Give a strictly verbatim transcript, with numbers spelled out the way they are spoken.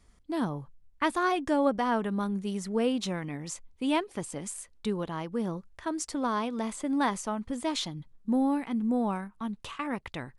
No. As I go about among these wage-earners, the emphasis, do what I will, comes to lie less and less on possession, more and more on character.